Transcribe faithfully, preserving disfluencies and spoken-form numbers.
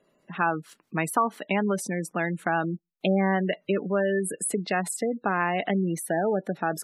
have myself and listeners learn from. And it was suggested by Anissa, What the Fabs